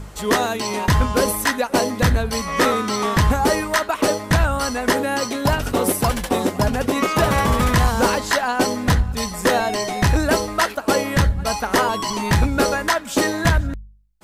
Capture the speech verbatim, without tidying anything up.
شوية بس دي عندنا بالدنيا. ايوه بحبها وانا من اجلها خصمت البنات التانية. بعشقها اما بتتزارب لما تعيط بتعاجني ما بنامش الا